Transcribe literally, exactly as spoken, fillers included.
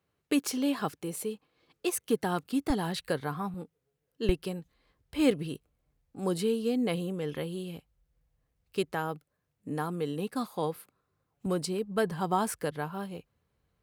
پچھلے ہفتے سے اس کتاب کی تلاش کر رہا ہوں لیکن پھر بھی مجھے یہ نہیں مل رہی ہے۔ کتاب نہ ملنے کا خوف مجھے بدحواس کر رہا ہے۔